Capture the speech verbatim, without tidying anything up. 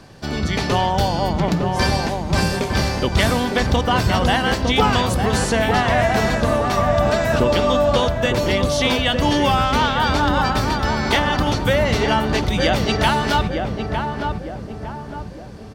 De nós. Eu quero ver toda a galera de mãos pro céu, jogando toda energia no ar. Quero ver alegria em cada, em cada